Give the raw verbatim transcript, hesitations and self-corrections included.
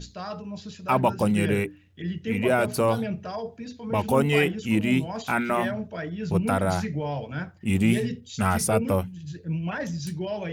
agbakọnyere iri atọ gbakọnye iri anọ pụtara iri na asatọ.